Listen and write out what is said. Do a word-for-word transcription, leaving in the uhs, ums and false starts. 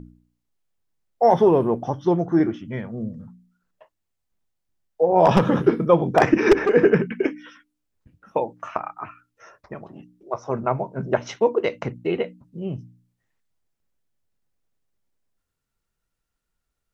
ああ、そうだそうだ、カツオも食えるしね。うん。ああ、飲むんかい。そうか。でもね、まあ、そんなもん、いや、四国で決定で。うん。